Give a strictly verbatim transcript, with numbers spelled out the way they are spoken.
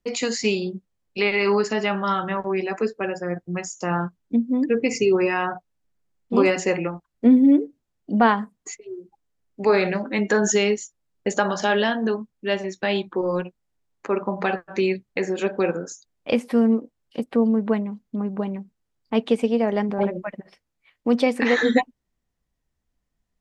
De hecho, sí, le debo esa llamada a mi abuela pues para saber cómo está. Ujú, Creo que sí, voy a, voy a ¿listo? hacerlo. Ujú, va. Sí. Bueno, entonces estamos hablando. Gracias, Pai, por, por compartir esos recuerdos. Estuvo, estuvo muy bueno, muy bueno. Hay que seguir hablando de Bueno, recuerdos. Muchas gracias.